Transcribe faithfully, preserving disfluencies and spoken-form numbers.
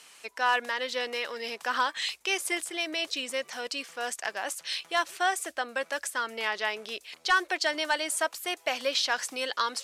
Car manager ने उन्हें कहा कि इस सिलसिले में चीजें इकतीस अगस्त या एक सितंबर तक सामने आ जाएंगी। चांद पर चलने वाले सबसे पहले शख्स नील आर्मस्ट्रॉन्ग